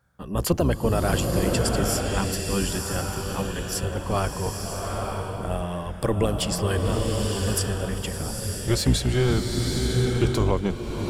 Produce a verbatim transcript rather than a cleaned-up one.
Na co tam jako narážíte nejčastěji v rámci toho, když jdete na munici? Taková jako uh, problém číslo jedna obecně tady v Čechách. Já si myslím, že je to hlavně